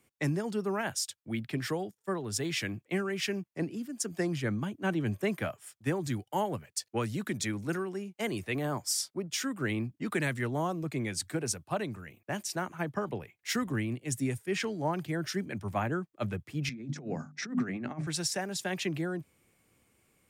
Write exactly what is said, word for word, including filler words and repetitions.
and they'll do the rest. Weed control, fertilization, aeration, and even some things you might not even think of. They'll do all of it, while you can do literally anything else. With TruGreen, you can have your lawn looking as good as a putting green. That's not hyperbole. TruGreen is the official lawn care treatment provider of the P G A Tour. TruGreen offers a satisfaction guarantee.